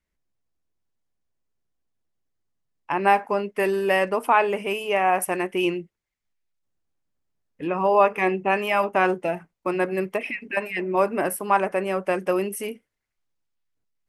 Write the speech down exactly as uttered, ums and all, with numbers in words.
انا كنت الدفعة اللي هي سنتين، اللي هو كان تانية وتالتة. كنا بنمتحن تانية، المواد مقسومة على تانية وتالتة. وانتي؟